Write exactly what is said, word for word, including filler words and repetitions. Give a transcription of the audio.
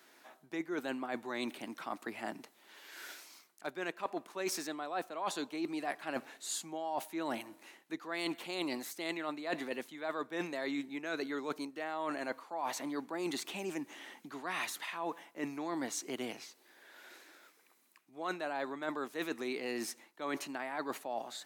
bigger than my brain can comprehend. I've been a couple places in my life that also gave me that kind of small feeling. The Grand Canyon, standing on the edge of it. If you've ever been there, you, you know that you're looking down and across, and your brain just can't even grasp how enormous it is. One that I remember vividly is going to Niagara Falls.